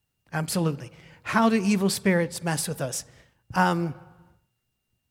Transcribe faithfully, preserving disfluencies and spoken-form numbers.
Absolutely. How do evil spirits mess with us? Um,